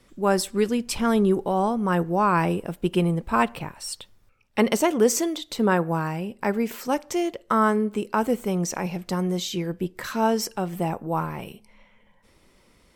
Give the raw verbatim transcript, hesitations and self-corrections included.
was really telling you all my why of beginning the podcast. And as I listened to my why, I reflected on the other things I have done this year because of that why.